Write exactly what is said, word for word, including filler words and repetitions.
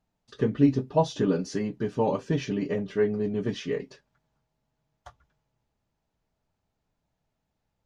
Complete a postulancy before officially entering the novitiate.